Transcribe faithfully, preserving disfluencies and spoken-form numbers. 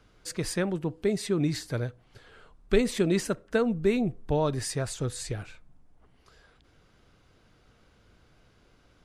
esquecemos do pensionista, né? O pensionista também pode se associar.